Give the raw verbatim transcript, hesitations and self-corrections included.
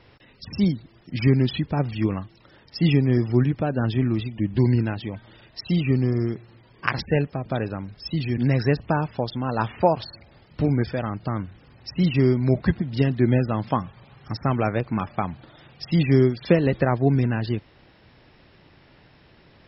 Si je ne suis pas violent, si je ne évolue pas dans une logique de domination, si je ne harcèle pas par exemple, si je n'exerce pas forcément la force pour me faire entendre, si je m'occupe bien de mes enfants ensemble avec ma femme, si je fais les travaux ménagers,